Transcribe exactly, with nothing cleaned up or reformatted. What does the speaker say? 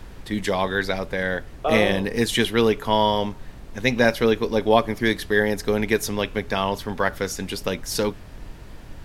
two joggers out there, oh. and it's just really calm. I think that's really cool. Like walking through the experience, going to get some like McDonald's from breakfast, and just like soak